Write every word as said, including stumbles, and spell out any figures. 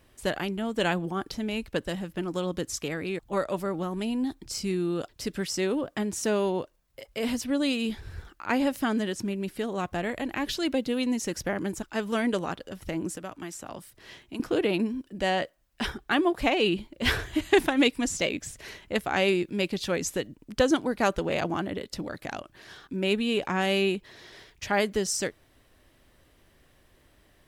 that I know that I want to make, but that have been a little bit scary or overwhelming to to pursue. And so it has really, I have found that it's made me feel a lot better. And actually by doing these experiments, I've learned a lot of things about myself, including that I'm okay if I make mistakes, if I make a choice that doesn't work out the way I wanted it to work out. Maybe I tried this certain